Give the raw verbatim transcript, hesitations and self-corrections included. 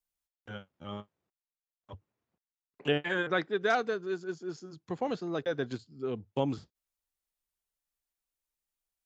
Uh, and like that, that is, is, is, is performances like that that just uh, bums